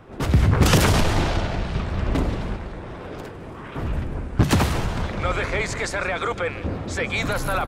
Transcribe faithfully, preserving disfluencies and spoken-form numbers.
No dejéis que se reagrupen. Seguid hasta la